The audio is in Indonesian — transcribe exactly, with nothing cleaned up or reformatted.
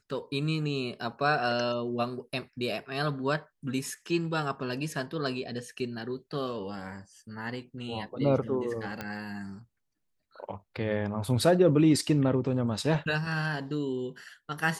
tuh ini nih apa eh, uang M- di M L buat beli skin bang, apalagi satu lagi ada skin Naruto. Wah, menarik nih, Wah, aku jadi benar bisa tuh. beli sekarang. Oke, langsung saja beli skin Naruto-nya Mas ya. Nah, aduh, makasih